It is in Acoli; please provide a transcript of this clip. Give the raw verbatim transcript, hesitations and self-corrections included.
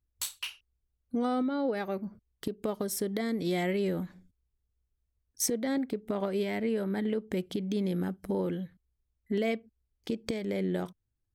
Ngo ma oweko kipoko Sudan i aryo. Sudan kipoko i aryo ma lubbe ki dini mapol leb ki telle lok.